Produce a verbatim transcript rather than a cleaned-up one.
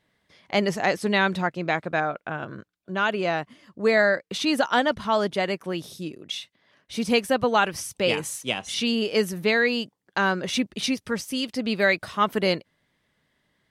And so now I'm talking back about um, Nadia, where she's unapologetically huge. She takes up a lot of space. Yes. yes. She is very, um, she she's perceived to be very confident.